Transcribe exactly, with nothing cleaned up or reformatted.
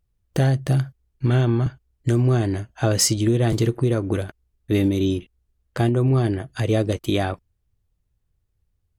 Taata, maama n'omwana abasigirwe erangi erikwiragura bemereire kandi omwana ari hagati yaabo.